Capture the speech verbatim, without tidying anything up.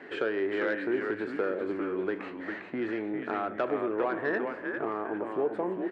Show you here actually, so just a, a little bit of a lick using uh, doubles in the right hand uh, on the floor tom.